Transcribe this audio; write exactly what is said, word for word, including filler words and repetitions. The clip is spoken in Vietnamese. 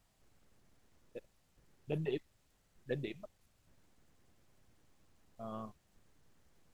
Đỉnh điểm. Đỉnh điểm. Ờ.